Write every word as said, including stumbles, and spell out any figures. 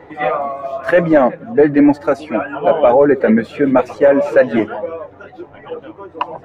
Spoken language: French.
Très bien, belle démonstration. La parole est à Monsieur Martial Saddier.